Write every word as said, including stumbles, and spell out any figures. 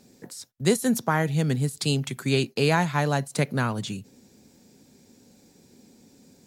This inspired him and his team to create A I Highlights technology.